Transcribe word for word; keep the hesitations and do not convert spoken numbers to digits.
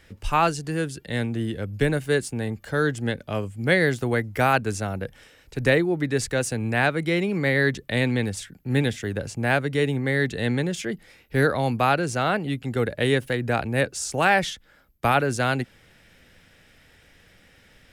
the positives and the uh, benefits and the encouragement of marriage the way God designed it. Today we'll be discussing navigating marriage and ministry. That's navigating marriage and ministry here on By Design. You can go to afa.net slash by design.